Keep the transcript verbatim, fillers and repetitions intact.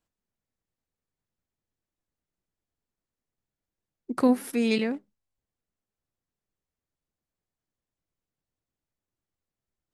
Com o filho.